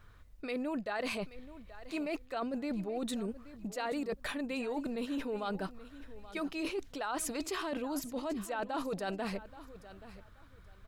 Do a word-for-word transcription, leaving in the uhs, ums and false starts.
ਮੈਨੂੰ ਡਰ ਹੈ ਕਿ ਮੈਂ ਕੰਮ ਦੇ ਬੋਝ ਨੂੰ ਜਾਰੀ ਰੱਖਣ ਦੇ ਯੋਗ ਨਹੀਂ ਹੋਵਾਂਗਾ, ਕਿਉਂਕਿ ਇਹ ਕਲਾਸ ਵਿੱਚ ਹਰ ਰੋਜ਼ ਬਹੁਤ ਜ਼ਿਆਦਾ ਹੋ ਜਾਂਦਾ ਹੈ।